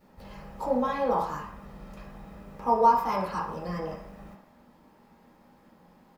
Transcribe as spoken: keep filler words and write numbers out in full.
คงไม่หรอกค่ะเพราะว่าแฟนคลับนีน่าเนี่ย